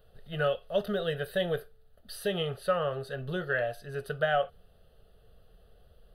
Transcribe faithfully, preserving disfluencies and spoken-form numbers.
you know, ultimately the thing with singing songs and bluegrass is it's about